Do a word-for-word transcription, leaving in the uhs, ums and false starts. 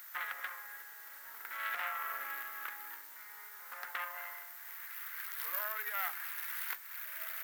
Gloria.